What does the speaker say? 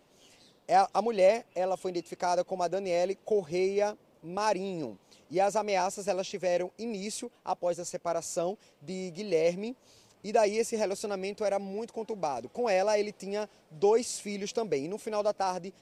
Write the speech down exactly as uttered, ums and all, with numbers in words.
A mulher, ela foi identificada como a Daniele Correia Marinho. E as ameaças, elas tiveram início após a separação de Guilherme. E daí esse relacionamento era muito conturbado. Com ela, ele tinha dois filhos também. E no final da tarde,